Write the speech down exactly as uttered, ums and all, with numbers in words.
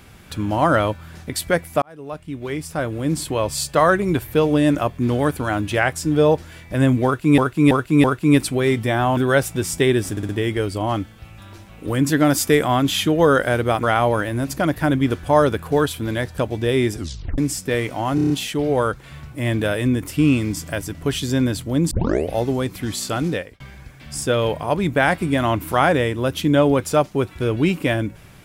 Tomorrow, expect thigh to lucky waist-high wind swell starting to fill in up north around Jacksonville and then working, working, working, working its way down the rest of the state as the day goes on. Winds are going to stay onshore at about an hour, and that's going to kind of be the par of the course for the next couple days. Winds stay onshore and uh, in the teens as it pushes in this wind swell all the way through Sunday. So I'll be back again on Friday to let you know what's up with the weekend.